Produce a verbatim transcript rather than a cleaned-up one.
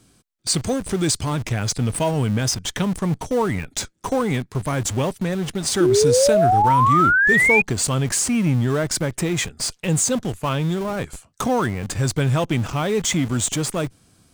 Support for this podcast and the following message come from Corient. Corient provides wealth management services centered around you. They focus on exceeding your expectations and simplifying your life. Corient has been helping high achievers just like